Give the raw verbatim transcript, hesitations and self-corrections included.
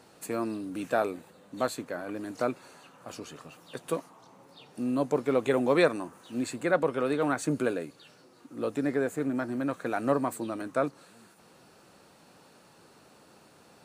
vital, básica, elemental a sus hijos. Esto no porque lo quiera un gobierno, ni siquiera porque lo diga una simple ley. Lo tiene que decir ni más ni menos que la norma fundamental